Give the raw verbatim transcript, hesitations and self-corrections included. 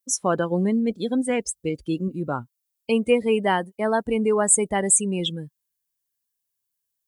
Herausforderungen mit ihrem Selbstbild gegenüber. Em tenra idade, ela aprendeu a aceitar a si mesma.